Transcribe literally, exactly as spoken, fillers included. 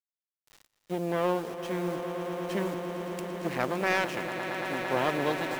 to know, to, to, to have a magic, to grab little